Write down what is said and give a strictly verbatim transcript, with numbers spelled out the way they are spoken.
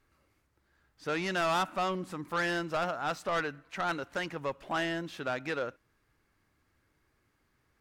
So, you know, I phoned some friends. I, I started trying to think of a plan. Should I get a